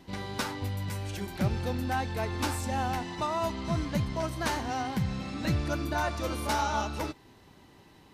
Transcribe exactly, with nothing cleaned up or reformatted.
Dù cầm cầm nai cài bít xa bao con lịch bó xa lịch con đã cho xa thông